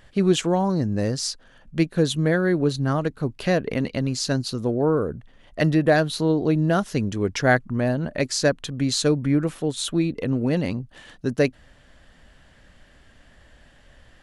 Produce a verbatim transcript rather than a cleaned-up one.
He was wrong in this, because Mary was not a coquette in any sense of the word, and did absolutely nothing to attract men except to be so beautiful, sweet, and winning that they